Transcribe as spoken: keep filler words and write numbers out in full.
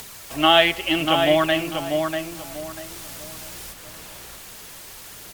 Night into morning, to morning, to morning.